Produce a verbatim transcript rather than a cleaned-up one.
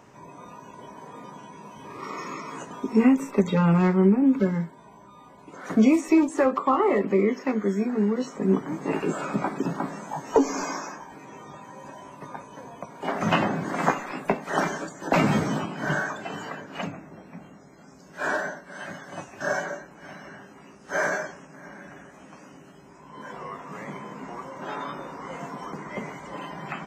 That's the John I remember. You seem so quiet, but your temper's even worse than mine.